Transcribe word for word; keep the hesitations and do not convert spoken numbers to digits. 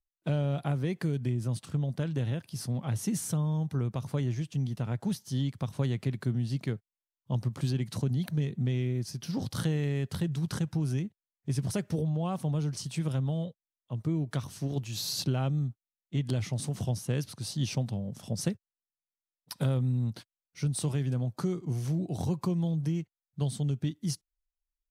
Euh, avec des instrumentales derrière qui sont assez simples. Parfois, il y a juste une guitare acoustique. Parfois, il y a quelques musiques un peu plus électroniques. Mais, mais c'est toujours très, très doux, très posé. Et c'est pour ça que pour moi, enfin, moi, je le situe vraiment un peu au carrefour du slam et de la chanson française. Parce que s'il chante en français, euh, je ne saurais évidemment que vous recommander dans son E P